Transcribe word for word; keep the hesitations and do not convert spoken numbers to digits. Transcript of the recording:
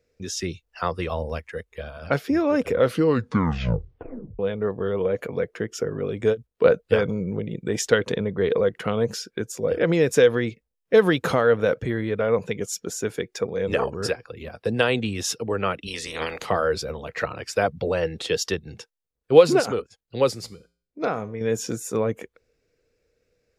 to see how the all electric. Uh, I feel like I feel like Land Rover like electrics are really good, but yeah. then when you, they start to integrate electronics, it's like I mean, it's every every car of that period. I don't think it's specific to Land no, Rover. Exactly. Yeah, the nineties were not easy on cars and electronics. That blend just didn't. It wasn't no. smooth. It wasn't smooth. No, I mean it's it's like